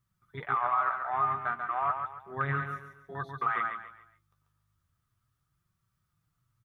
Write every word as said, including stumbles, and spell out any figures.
We are on the North Wales coastline.